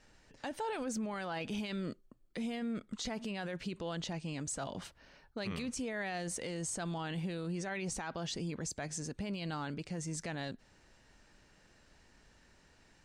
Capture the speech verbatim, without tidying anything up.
I thought it was more like him him checking other people and checking himself. Like hmm. Gutierrez is someone who he's already established that he respects his opinion on because he's going to